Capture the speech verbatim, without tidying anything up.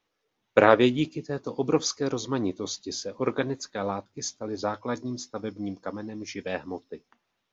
Právě díky této obrovské rozmanitosti se organické látky staly základním stavebním kamenem živé hmoty.